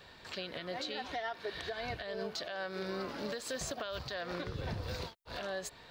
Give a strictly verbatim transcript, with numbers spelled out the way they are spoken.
clean energy, and um, this is about um, uh,